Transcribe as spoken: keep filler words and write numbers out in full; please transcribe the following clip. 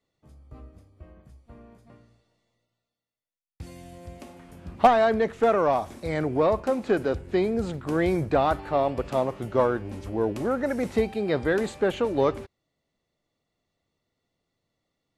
Hi, I'm Nick Fedoroff, and welcome to the things green dot com Botanical Gardens, where we're going to be taking a very special look